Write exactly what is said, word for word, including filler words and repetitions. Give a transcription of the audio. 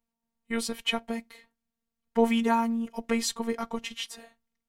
Josef Čapek. Povídání o pejskovi a kočičce.